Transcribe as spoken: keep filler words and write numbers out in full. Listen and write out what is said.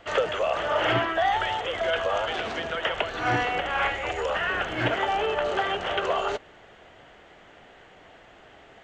dva, nula, dva.